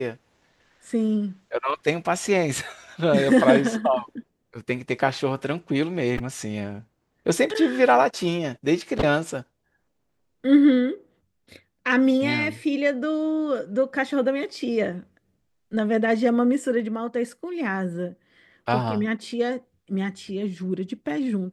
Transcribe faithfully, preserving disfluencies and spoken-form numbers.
Sim. Eu não tenho paciência para isso não. Eu tenho que ter cachorro tranquilo mesmo, assim. é. Eu sempre tive vira-latinha, desde criança. Uhum. A minha é É. filha do, do cachorro da minha tia. Na verdade, é uma mistura de Maltês com Lhasa. Porque Aham. minha tia, minha tia jura de pé junto